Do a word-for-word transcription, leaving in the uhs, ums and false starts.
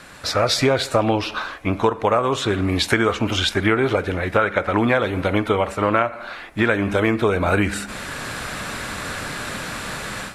A Asia estamos incorporados el Ministerio de Asuntos Exteriores, la Generalitat de Cataluña, el Ayuntamiento de Barcelona y el Ayuntamiento de Madrid.